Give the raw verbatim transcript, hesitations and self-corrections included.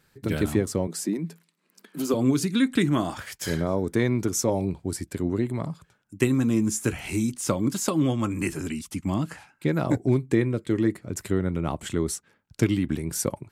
genau. Die vier Songs sind. Der Song, der sie glücklich macht. Genau, dann der Song, der sie traurig macht. Dann wir nennen es der Hate-Song, der Song, den man nicht richtig mag. Genau, und dann natürlich als krönenden Abschluss der Lieblingssong.